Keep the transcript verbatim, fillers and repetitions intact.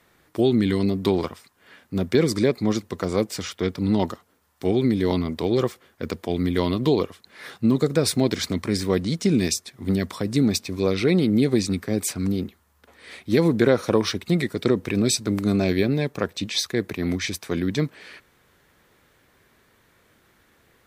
Полмиллиона долларов. На первый взгляд может показаться, что это много. Полмиллиона долларов – это полмиллиона долларов. Но когда смотришь на производительность, в необходимости вложений не возникает сомнений. Я выбираю хорошие книги, которые приносят мгновенное практическое преимущество людям,